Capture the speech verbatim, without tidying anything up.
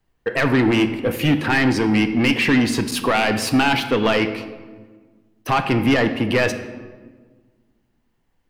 every week, a few times a week. Make sure you subscribe, smash the like, Talking V I P guest.